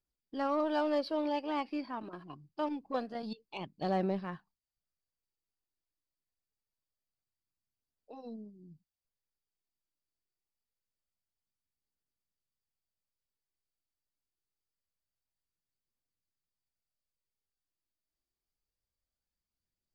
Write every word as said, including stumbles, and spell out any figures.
แล้วแล้วในช่วงแรกๆที่ทำอะค่ะต้องควรจะยิงแอดอะไรไหมคะอืม